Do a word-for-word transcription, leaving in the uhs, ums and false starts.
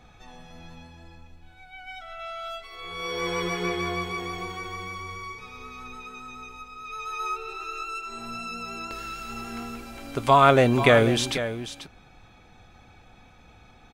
The violin goes to